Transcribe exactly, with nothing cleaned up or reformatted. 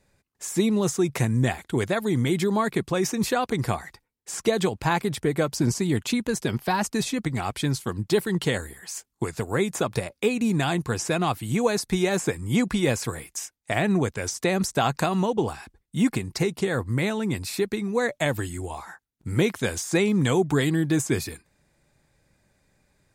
Seamlessly connect with every major marketplace and shopping cart. Schedule package pickups and see your cheapest and fastest shipping options from different carriers, with rates up to eighty-nine percent off U S P S and U P S rates. And with the Stamps dot com mobile app, you can take care of mailing and shipping wherever you are. Make the same no-brainer decision.